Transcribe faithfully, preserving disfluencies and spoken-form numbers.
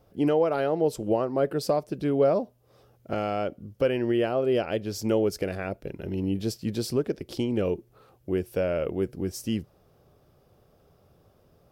you know what? I almost want Microsoft to do well. Uh, but in reality, I just know what's going to happen. I mean, you just you just look at the keynote with uh, with with Steve.